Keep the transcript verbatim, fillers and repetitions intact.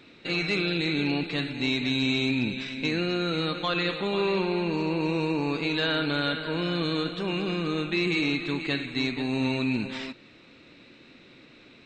إذ للمكذبين انطلقوا إلى ما كنتم به تكذبون